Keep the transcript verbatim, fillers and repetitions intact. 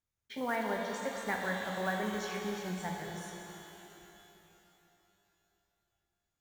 nationwide logistics network of eleven distribution centers.